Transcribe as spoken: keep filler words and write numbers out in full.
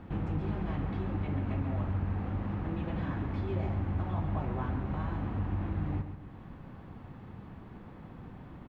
จริงๆที่ทำงานที่มันเป็นเหมือนกันหมดมันมีปัญหาทุกที่แหละต้องลองปล่อยวางบ้าง